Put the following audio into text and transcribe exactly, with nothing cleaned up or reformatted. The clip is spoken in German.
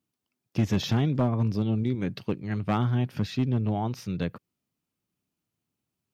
Diese scheinbaren Synonyme drücken in Wahrheit verschiedene Nuancen der